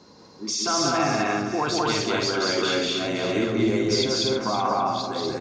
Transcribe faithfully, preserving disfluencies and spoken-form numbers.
Some men, foreskin restoration may alleviate certain problems they